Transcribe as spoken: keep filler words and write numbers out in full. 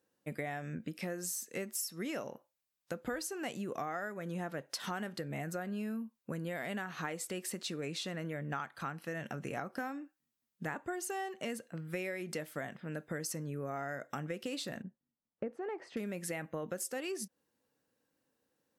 Enneagram because it's real. The person that you are when you have a ton of demands on you, when you're in a high-stakes situation and you're not confident of the outcome, that person is very different from the person you are on vacation. It's an extreme example, but studies